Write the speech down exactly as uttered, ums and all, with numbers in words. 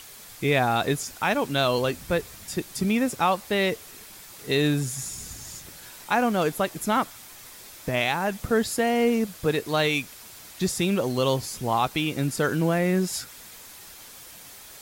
Yeah, it's I don't know, like, but to to me this outfit is I don't know, it's like it's not bad per se, but it like just seemed a little sloppy in certain ways.